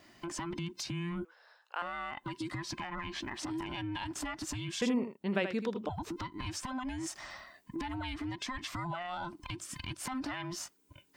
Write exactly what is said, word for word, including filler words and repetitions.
like somebody to uh, like Eucharistic adoration or something. And it's not to say you shouldn't invite people to both, but if someone has been away from the church for a while, it's it's sometimes